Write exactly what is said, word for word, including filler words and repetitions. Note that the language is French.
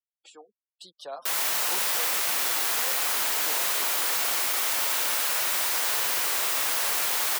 Pion, Picard, Beauchesne.